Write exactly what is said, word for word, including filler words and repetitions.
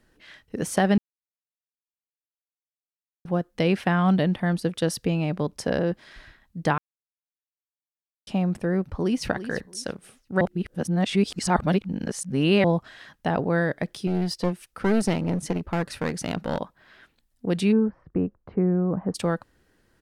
through the seventies, what they found in terms of just being able to die came through police records of that were accused of cruising in city parks, for example. Would you speak to historic